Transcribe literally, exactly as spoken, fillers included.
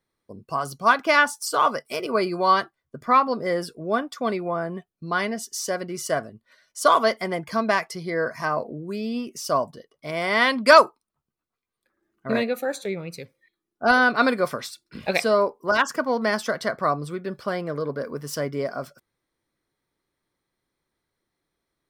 Pause the podcast, solve it any way you want. The problem is one twenty-one minus seventy-seven. Solve it and then come back to hear how we solved it. And go. All you right. want to go first or you want me to? Um, I'm going to go first. Okay. So last couple of Math Strat Chat problems, we've been playing a little bit with this idea of